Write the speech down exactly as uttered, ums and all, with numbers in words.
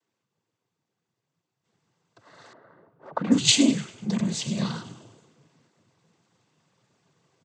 Включи, друзья.